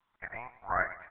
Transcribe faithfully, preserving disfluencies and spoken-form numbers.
It ain't right.